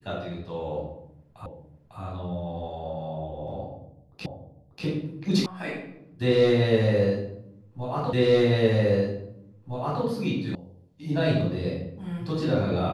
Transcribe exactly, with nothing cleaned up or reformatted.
かというと、あ、あのー、け、うちはい。で、もうあとで、もう後継ぎというのいないので、どちらかが